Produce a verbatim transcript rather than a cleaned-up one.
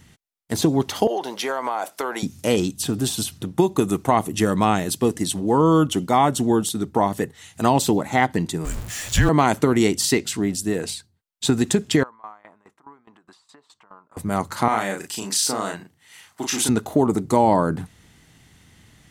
And so we're told in Jeremiah thirty-eight, so this is the book of the prophet Jeremiah, it's both his words or God's words to the prophet and also what happened to him. Jeremiah thirty-eight six reads this, "So they took Jeremiah and they threw him into the cistern of Malchiah, the king's son, which was in the court of the guard.